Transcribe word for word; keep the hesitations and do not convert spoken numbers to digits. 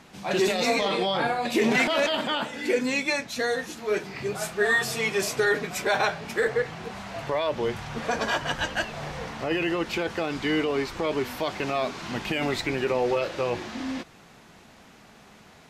I just ask fuck one. Can you get can you get charged with conspiracy to start a tractor? Probably. I gotta go check on Doodle. He's probably fucking up. My camera's gonna get all wet though.